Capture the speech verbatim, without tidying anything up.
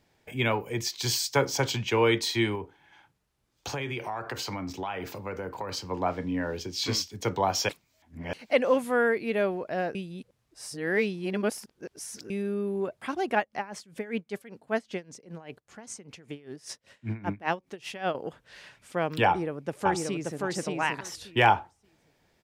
You know, it's just st- such a joy to play the arc of someone's life over the course of eleven years. It's just, it's a blessing. And over, you know, uh, Sir, you know, you probably got asked very different questions in like press interviews mm-hmm. about the show from, yeah. you know, the first uh, season the first to season. the last. Yeah.